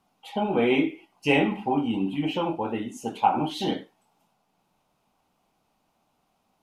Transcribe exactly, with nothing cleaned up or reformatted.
称为简朴隐居生活的一次尝试。